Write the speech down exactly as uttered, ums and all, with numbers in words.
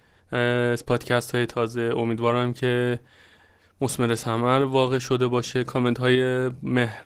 از پادکست های تازه. امیدوارم که مثمر ثمر واقع شده باشه. کامنت های مهر